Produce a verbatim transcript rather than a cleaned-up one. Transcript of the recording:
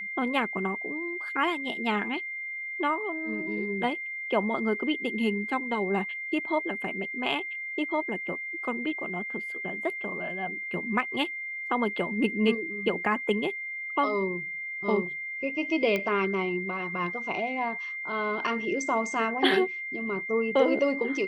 nó nhạc của nó cũng khá là nhẹ nhàng ấy. Nó, Ừm, ừm, ừm. đấy, kiểu, mọi người cứ bị định hình trong đầu là Hip hop là phải mạnh mẽ, Hip hop là, kiểu, con beat của nó thực sự là rất, kiểu, gọi là, kiểu, mạnh ấy, xong rồi, kiểu, nghịch nghịch, Ừm, kiểu, ừm. cá tính ấy. Không. Ừ, Ừ. ừ, cái cái cái đề tài này bà bà có vẻ, a, ờ, am hiểu sâu xa quá nhỉ? Nhưng mà tui tui Ừ. tui cũng chịu